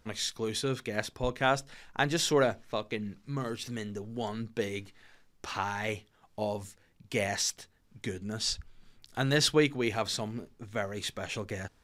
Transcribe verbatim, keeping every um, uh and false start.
an exclusive guest podcast and just sort of fucking merge them into one big pie of guest goodness. And this week we have some very special guests.